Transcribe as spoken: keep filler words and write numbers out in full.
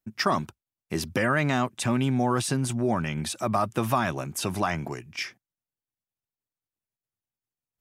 Trump is bearing out Toni Morrison's warnings about the violence of language.